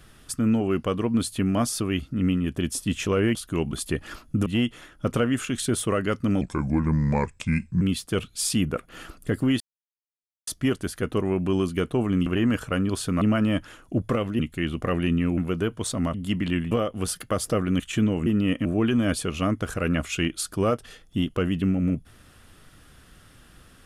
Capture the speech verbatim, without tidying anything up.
Новые подробности массовой, не менее тридцати человек в области, людей, отравившихся суррогатным алкоголем марки «Мистер Сидор». Как выяснилось, спирт, из которого был изготовлен, время хранился на внимание управленника из управления УМВД по самой гибели два высокопоставленных чиновников, уволены, а сержант, охранявший склад и, по-видимому,